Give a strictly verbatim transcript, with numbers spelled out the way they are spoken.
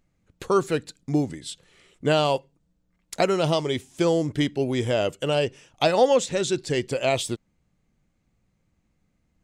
perfect movies. Now, I don't know how many film people we have, and I, I almost hesitate to ask this.